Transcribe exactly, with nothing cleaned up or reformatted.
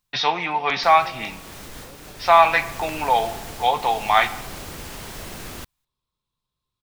嫂要去沙田沙瀝公路嗰度買